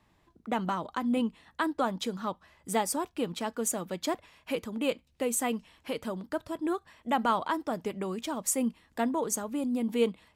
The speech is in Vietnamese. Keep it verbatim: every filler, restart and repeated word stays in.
đảm bảo an ninh, an toàn trường học, rà soát kiểm tra cơ sở vật chất, hệ thống điện, cây xanh, hệ thống cấp thoát nước, đảm bảo an toàn tuyệt đối cho học sinh, cán bộ giáo viên, nhân viên,